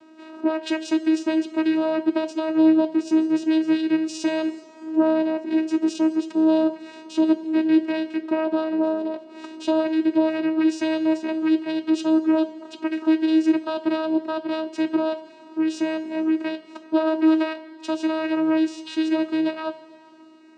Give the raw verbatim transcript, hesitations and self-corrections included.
Rock checks at these things pretty hard, but that's not really what this is. This means that you didn't stand right up into the surface below. So that when we paint your carbon wall, so I need to go ahead and resand this and repaint this whole grip. It's pretty quick and easy to pop it out. We'll pop it out, take it off, resand and repaint. While I'm doing that, Chelsea and I are gonna race. She's gonna clean it up.